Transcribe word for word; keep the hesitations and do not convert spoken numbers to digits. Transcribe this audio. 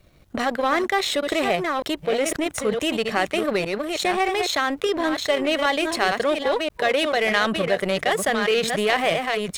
भगवान का शुक्र है कि पुलिस ने फुर्ती दिखाते हुए शहर में शांति भंग करने वाले छात्रों को कड़े परिणाम भुगतने का संदेश दिया है।